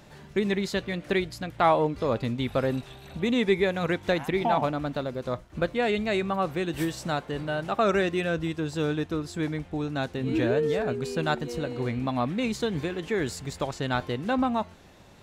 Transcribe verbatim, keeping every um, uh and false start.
rin-reset yung trades ng taong to at hindi pa rin binibigyan ng Riptide three na ako naman talaga to. But yeah, yun nga, yung mga villagers natin na naka-ready na dito sa little swimming pool natin dyan. Yeah, gusto natin sila gawing mga Mason villagers. Gusto kasi natin na mga